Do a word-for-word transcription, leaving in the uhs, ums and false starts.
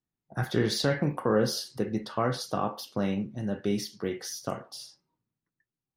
After the second chorus, the guitar stops playing and a bass break starts.